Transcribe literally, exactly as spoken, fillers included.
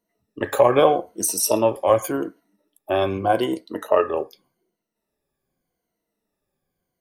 McArdle is the son of Arthur and Mattie McArdle.